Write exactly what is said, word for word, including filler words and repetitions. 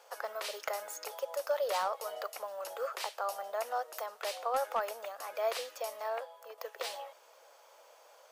akan memberikan sedikit tutorial untuk mengunduh atau mendownload template PowerPoint yang ada di channel YouTube ini.